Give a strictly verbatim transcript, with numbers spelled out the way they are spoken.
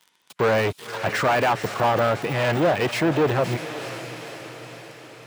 spray. I tried out the product, and yeah, it sure did help me